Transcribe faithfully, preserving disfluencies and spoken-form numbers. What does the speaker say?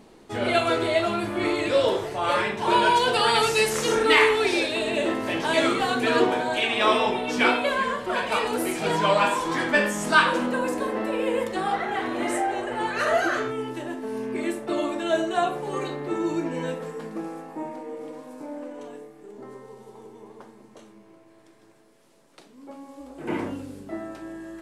Io mangielo le figlie. You'll find the notorious Snatch. And you, little skinny old junk, you back up because you're a stupid slut.